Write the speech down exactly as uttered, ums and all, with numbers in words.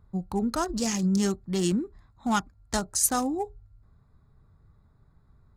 cũng có vài nhược điểm hoặc tật xấu.